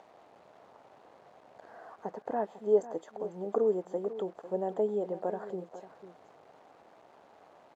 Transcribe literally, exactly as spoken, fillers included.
Отправь весточку, не грузится YouTube, вы надоели барахлить.